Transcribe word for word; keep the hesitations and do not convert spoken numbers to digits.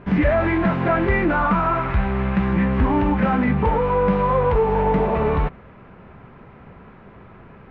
Pieli na stanina, ni tuga ni bol.